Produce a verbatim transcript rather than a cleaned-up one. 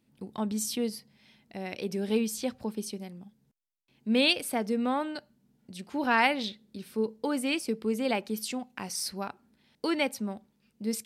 ou ambitieuse euh, et de réussir professionnellement. Mais ça demande du courage, il faut oser se poser la question à soi, honnêtement, de ce